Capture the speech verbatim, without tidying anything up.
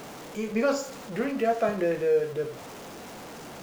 it, because during their time the the, the